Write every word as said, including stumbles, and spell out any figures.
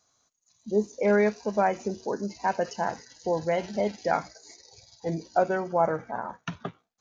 This area provides important habitat for red-head ducks and other waterfowl.